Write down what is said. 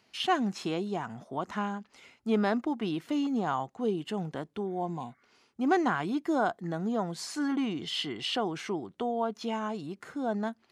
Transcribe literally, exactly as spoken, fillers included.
尚且养活它，你们不比飞鸟贵重得多吗？你们哪一个能用思虑使寿数多加一刻呢？